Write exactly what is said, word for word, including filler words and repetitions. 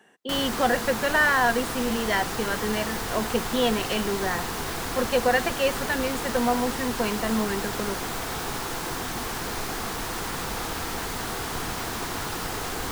Y con respecto a la visibilidad que va a tener o que tiene el lugar, porque acuérdate que eso también se toma mucho en cuenta al momento de colocar.